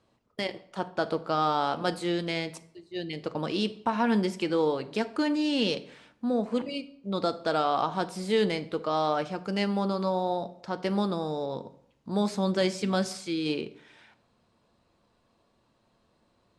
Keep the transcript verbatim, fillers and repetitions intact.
ね、経ったとか、まあ、じゅうねん、築じゅうねんとかもいっぱいあるんですけど、逆にもう古いのだったらはちじゅうねんとかひゃくねんものの建物も存在しますし、